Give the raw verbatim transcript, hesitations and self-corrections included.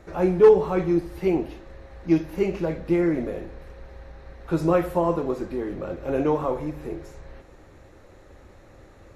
I know how you think. You think like dairymen. Because my father was a dairyman, and I know how he thinks.